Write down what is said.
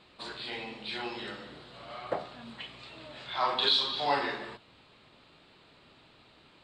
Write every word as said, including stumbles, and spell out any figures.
Luther King Junior How disappointed